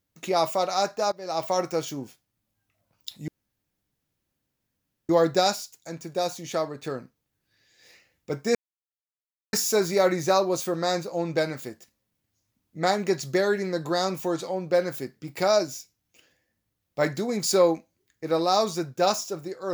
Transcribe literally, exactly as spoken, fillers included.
Ki afar ata ve'afar tashuv. You are dust, and to dust you shall return. But this, this, says the Arizal, was for man's own benefit. Man gets buried in the ground for his own benefit, because by doing so, it allows the dust of the earth